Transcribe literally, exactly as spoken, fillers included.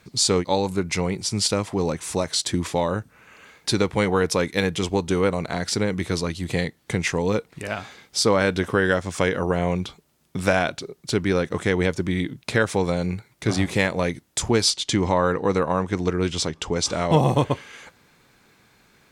So all of the joints and stuff will like flex too far to the point where it's like, and it just will do it on accident because like you can't control it. Yeah. So I had to choreograph a fight around that to be like, okay, we have to be careful then because oh. you can't like twist too hard or their arm could literally just like twist out. Oh.